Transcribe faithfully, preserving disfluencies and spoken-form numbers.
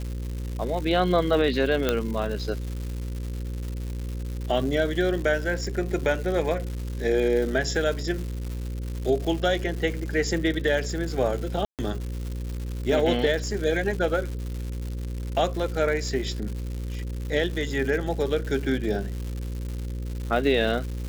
Ama bir yandan da beceremiyorum maalesef. Anlayabiliyorum, benzer sıkıntı bende de var. Ee, mesela bizim okuldayken teknik resim diye bir dersimiz vardı, tamam mı? Ya Hı o hı. dersi verene kadar akla karayı seçtim. El becerilerim o kadar kötüydü yani. Hadi ya.